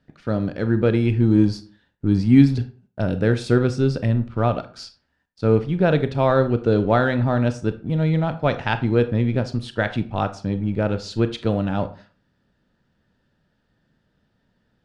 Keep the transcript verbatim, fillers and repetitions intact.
from everybody who is who has used uh, their services and products. So if you got a guitar with the wiring harness that you know you're not quite happy with, maybe you got some scratchy pots, maybe you got a switch going out,